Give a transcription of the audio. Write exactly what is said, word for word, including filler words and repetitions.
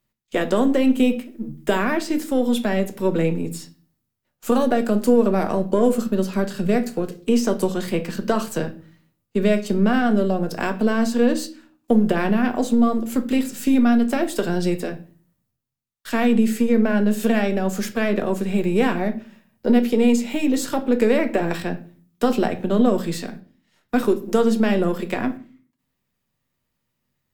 Ja, dan denk ik, daar zit volgens mij het probleem niet. Vooral bij kantoren waar al bovengemiddeld hard gewerkt wordt, is dat toch een gekke gedachte. Je werkt je maandenlang het apenlazerus, om daarna als man verplicht vier maanden thuis te gaan zitten. Ga je die vier maanden vrij nou verspreiden over het hele jaar, dan heb je ineens hele schappelijke werkdagen. Dat lijkt me dan logischer. Maar goed, dat is mijn logica.